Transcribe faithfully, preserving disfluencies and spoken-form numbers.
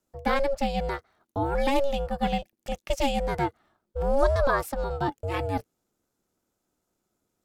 വാഗ്ദാനം ചെയ്യുന്ന online ലിങ്കുകളിൽ click ചെയ്യുന്നത് മൂന്ന് മാസം മുമ്പ് ഞാൻ നിർത്തി.